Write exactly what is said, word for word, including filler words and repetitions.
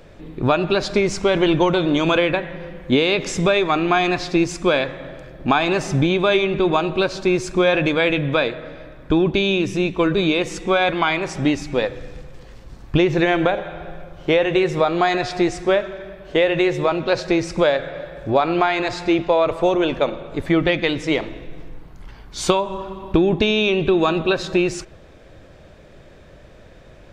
one plus t square will go to the numerator. Ax by one minus t square minus by into one plus t square divided by two t is equal to a square minus b square. Please remember, here it is one minus t square, here it is one plus t square, one minus t power four will come if you take L C M. So two t into one plus t square